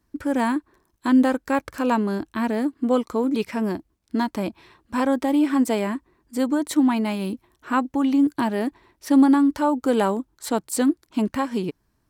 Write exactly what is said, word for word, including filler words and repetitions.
फोरा आन्डारकाट खालामो आरो बलखौ दिखाङो, नाथाय भारतारि हानजाया जोबोद समायनायै हाफ भलिं आरो सोमोनांथाव गोलाव शट्सजों हेंथा होयो।